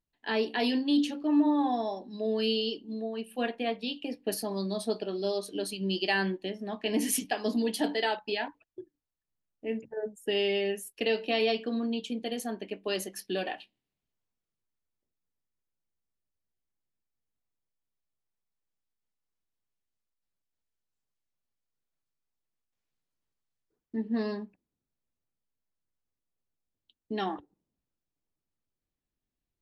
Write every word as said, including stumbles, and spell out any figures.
Hay, hay un nicho como muy, muy fuerte allí que pues somos nosotros los, los inmigrantes, ¿no? Que necesitamos mucha terapia. Entonces, creo que ahí hay como un nicho interesante que puedes explorar. Ujú. No,